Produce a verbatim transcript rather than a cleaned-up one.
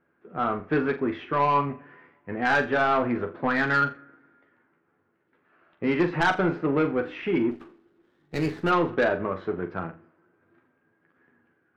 um, physically strong and agile. He's a planner. And he just happens to live with sheep, and he smells bad most of the time.